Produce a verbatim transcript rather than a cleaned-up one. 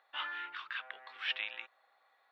Ich habe keinen Bock auf Stille.